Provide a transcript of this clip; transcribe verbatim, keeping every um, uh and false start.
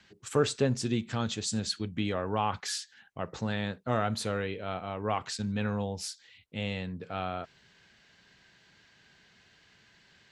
first density consciousness would be our rocks, our plant, or I'm sorry, uh, uh, rocks and minerals, and uh,